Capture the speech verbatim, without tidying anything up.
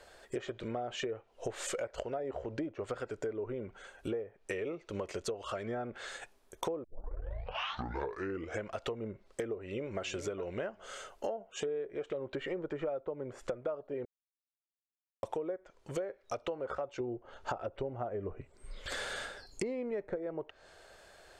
יש את מה שהתכונה הייחודית שהופכת את אלוהים לאל, זאת אומרת לצורך העניין, כל האל הם אטומים אלוהיים, מה שזה לא אומר, או שיש לנו תשעים ותשעה אטומים סטנדרטיים, הקולט, ואטום אחד שהוא האטום האלוהי. אם יקיים אותו